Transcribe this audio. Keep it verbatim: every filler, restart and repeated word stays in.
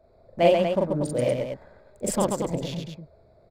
they have problems with is constipation.